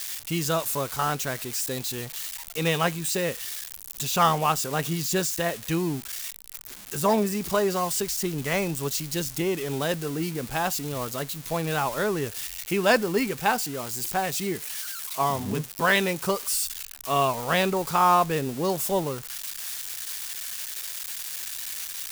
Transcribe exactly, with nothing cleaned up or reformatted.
he's up for a contract extension. And then, like you said, Deshaun Watson, like, he's just that dude. As long as he plays all sixteen games, which he just did and led the league in passing yards, like you pointed out earlier, he led the league in passing yards this past year um, mm-hmm. with Brandon Cooks, uh, Randall Cobb, and Will Fuller.